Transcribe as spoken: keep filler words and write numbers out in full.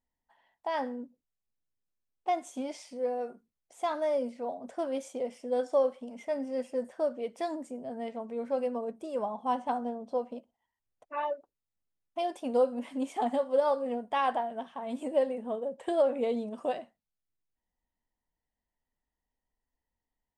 但但其实像那种特别写实的作品，甚至是特别正经的那种，比如说给某个帝王画像那种作品，它它有挺多你想象不到的那种大胆的含义在里头的，特别隐晦。